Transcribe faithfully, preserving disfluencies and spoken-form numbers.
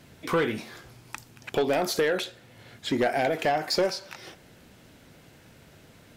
Pretty. Pull downstairs, so you got attic access.